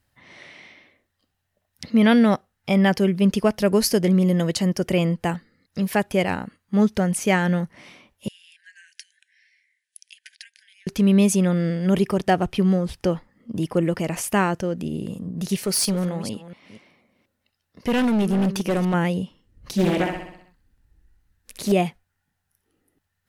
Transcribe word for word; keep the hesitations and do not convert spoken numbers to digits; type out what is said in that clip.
Mio nonno è nato il ventiquattro agosto del millenovecentotrenta, infatti era molto anziano e malato e purtroppo negli ultimi mesi non, non ricordava più molto di quello che era stato, di, di chi fossimo noi. Però non mi dimenticherò mai chi era, chi è.